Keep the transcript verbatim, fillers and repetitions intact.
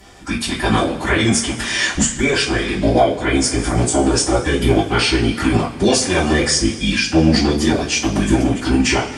Телеканал украинский. Успешной ли была украинская информационная стратегия в отношении Крыма после аннексии и что нужно делать, чтобы вернуть крымчан?